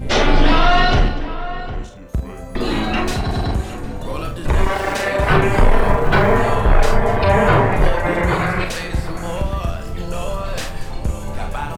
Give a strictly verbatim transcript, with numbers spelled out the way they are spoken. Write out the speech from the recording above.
Roll up this